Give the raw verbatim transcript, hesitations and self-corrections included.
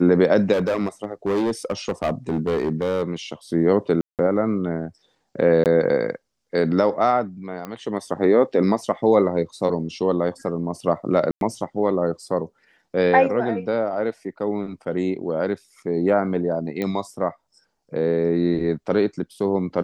اللي بيأدي أداء مسرحي كويس أشرف عبد الباقي، ده من الشخصيات اللي فعلا آه، آه، لو قعد ما يعملش مسرحيات المسرح هو اللي هيخسره، مش هو اللي هيخسر المسرح، لا المسرح هو اللي هيخسره. آه، ايوه الراجل ايوه. ده عارف يكون فريق وعارف يعمل يعني ايه مسرح. آه، طريقة لبسهم،